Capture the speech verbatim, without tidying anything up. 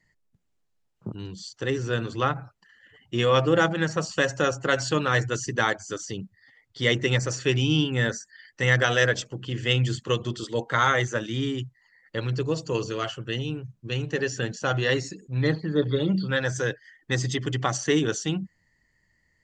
uns três anos lá. E eu adorava ir nessas festas tradicionais das cidades, assim. Que aí tem essas feirinhas, tem a galera, tipo, que vende os produtos locais ali. É muito gostoso, eu acho bem, bem interessante, sabe? Aí, se- nesses eventos, né, nessa, nesse tipo de passeio, assim,